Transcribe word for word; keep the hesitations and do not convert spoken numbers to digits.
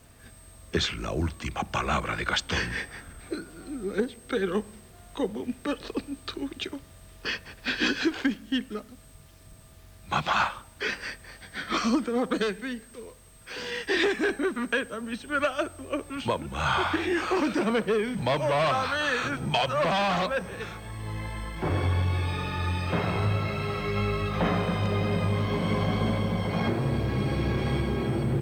Es la última palabra de Gastón. Lo espero como un perdón tuyo. Fila. Mamá. Otra vez, hijo. Ven a mis brazos. Mamá. Otra vez. Mamá. Otra vez. Mamá. Otra vez.